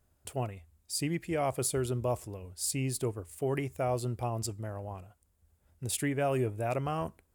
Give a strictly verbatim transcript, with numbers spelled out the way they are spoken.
twenty. C B P officers in Buffalo seized over forty thousand pounds of marijuana. And the street value of that amount